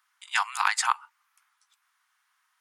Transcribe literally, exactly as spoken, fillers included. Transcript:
飲奶茶。